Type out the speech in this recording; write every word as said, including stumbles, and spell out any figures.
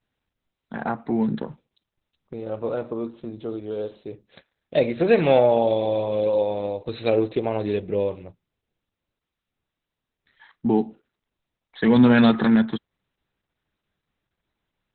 Eh, appunto. Quindi è una, pro- è una produzione di giochi diversi. Eh, chissà se mo... questo sarà l'ultimo anno di LeBron. Boh, secondo me un altro annetto